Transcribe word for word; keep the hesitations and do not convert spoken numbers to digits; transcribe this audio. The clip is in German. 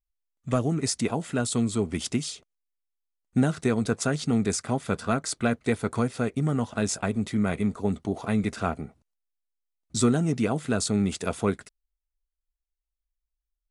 Warum ist die Auflassung so wichtig? Nach der Unterzeichnung des Kaufvertrags bleibt der Verkäufer immer noch als Eigentümer im Grundbuch eingetragen. Solange die Auflassung nicht erfolgt,